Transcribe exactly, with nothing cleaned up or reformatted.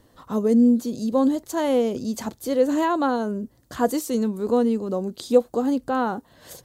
아 왠지 이번 회차에 이 잡지를 사야만 가질 수 있는 물건이고 너무 귀엽고 하니까